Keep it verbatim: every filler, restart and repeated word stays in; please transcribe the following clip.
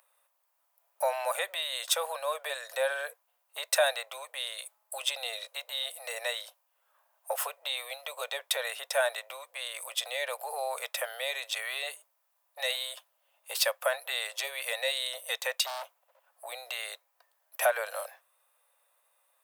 on mo heɓi cehu Nobel nder hitande duuɓi ujunere ɗiɗi nde nayi o fuɗɗi windugo deftere hitande duuɓi ujunere go'o e tammere jewe nayi e capanɗe jowi e nayi e tati winde talol on